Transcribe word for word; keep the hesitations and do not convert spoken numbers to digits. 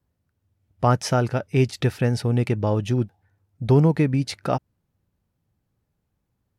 پانچ سال کا ایج ڈفرینس ہونے کے باوجود دونوں کے بیچ کا